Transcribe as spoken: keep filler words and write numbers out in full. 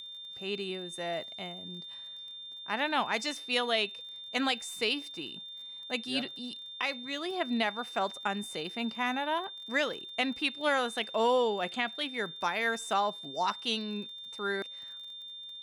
pay to use it. And I don't know. I just feel like, and like safety, like yeah. you, you, I really have never felt unsafe in Canada, really. And people are just like, oh, I can't believe you're by yourself walking through.